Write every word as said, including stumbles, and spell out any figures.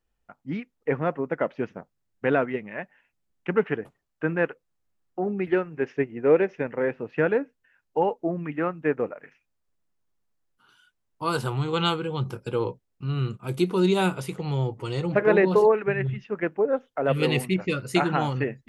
Y es una pregunta capciosa. Vela bien, ¿eh? ¿Qué prefieres? ¿Tener un millón de seguidores en redes sociales o un millón de dólares? Oh, esa es muy buena pregunta, pero mm, aquí podría así como poner un Sácale poco así todo el como beneficio que puedas a la el pregunta. beneficio, así Ajá, como, sí.